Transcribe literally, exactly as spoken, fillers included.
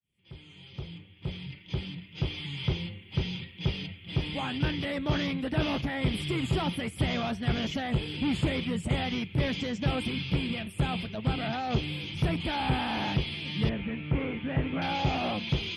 One Monday morning the devil came. Steve Schultz, they say, was never the same. He shaved his head, he pierced his nose, he beat himself with a rubber hose. Satan lived in Steve's Living Room.